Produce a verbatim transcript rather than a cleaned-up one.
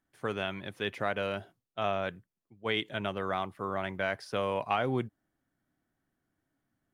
for them if they try to uh, wait another round for running back. So I would